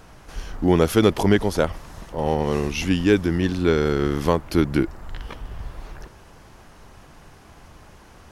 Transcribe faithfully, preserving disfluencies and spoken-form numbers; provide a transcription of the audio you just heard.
où on a fait notre premier concert en juillet deux mille vingt-deux.